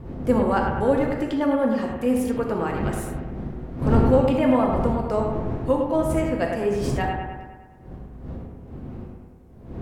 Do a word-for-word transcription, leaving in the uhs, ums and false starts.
デモは暴力的なものに発展することもあります。この抗議デモはもともと香港政府が提示した